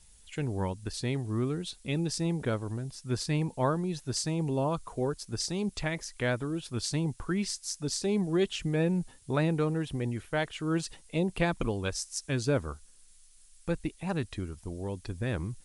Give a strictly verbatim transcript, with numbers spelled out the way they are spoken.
Western world, the same rulers and the same governments, the same armies, the same law courts, the same tax gatherers, the same priests, the same rich men, landowners, manufacturers, and capitalists as ever. But the attitude of the world to them